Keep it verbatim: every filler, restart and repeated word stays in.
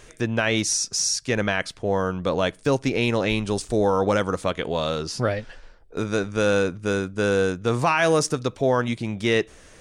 the nice Skinamax porn, but like Filthy Anal Angels four or whatever the fuck it was. Right. The the the the the vilest of the porn you can get